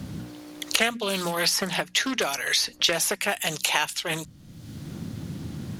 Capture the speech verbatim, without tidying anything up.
Campbell and Morrison have two daughters, Jessica and Catherine.